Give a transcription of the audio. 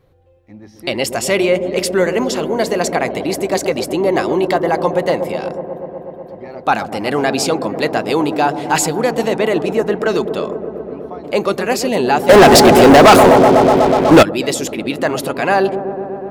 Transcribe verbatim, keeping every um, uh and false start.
En esta serie exploraremos algunas de las características que distinguen a Única de la competencia. Para obtener una visión completa de Única, asegúrate de ver el vídeo del producto. Encontrarás el enlace en la descripción de abajo. No olvides suscribirte a nuestro canal